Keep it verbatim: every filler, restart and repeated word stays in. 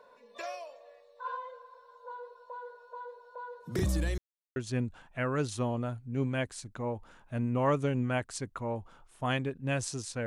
Bitch, it ain't in Arizona, New Mexico, and northern Mexico find it necessary